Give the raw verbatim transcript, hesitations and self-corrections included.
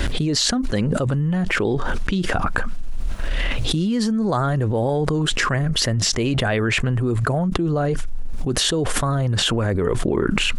He is something of a natural peacock. He is in the line of all those tramps and stage Irishmen who have gone through life with so fine a swagger of words.